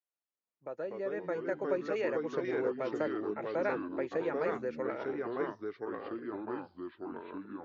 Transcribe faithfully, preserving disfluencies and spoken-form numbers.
Batailaren baitako paisaia erakusten digu epaltzak, hartara, paisaia maiz desolagarria.